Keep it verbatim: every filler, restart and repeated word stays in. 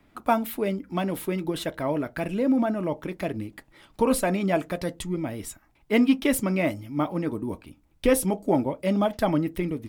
bang' fweny mane ofweny go Shakahola kar lemo mane olokre kar nek, koro sani inyal kata twe maesa. En gi kes mang'eny ma onego duoki. Kes mokwongo en mar tamo nyithindo dhi